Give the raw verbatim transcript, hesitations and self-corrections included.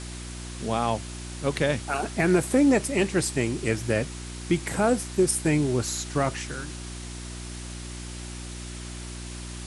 Wow. Okay. Uh, and the thing that's interesting is that because this thing was structured,